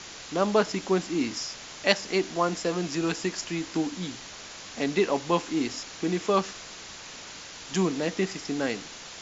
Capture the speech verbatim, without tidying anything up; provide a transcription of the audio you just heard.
Number sequence is S eight one seven zero six three two E and date of birth is twenty-first June nineteen sixty-nine.